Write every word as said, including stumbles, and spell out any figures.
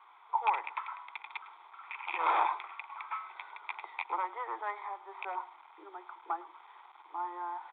corn. So what I did is I had this, uh, you know, my my my uh.